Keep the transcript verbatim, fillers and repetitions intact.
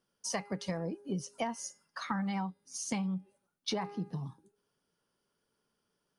Secretary is S. Karnail Singh Jackypal.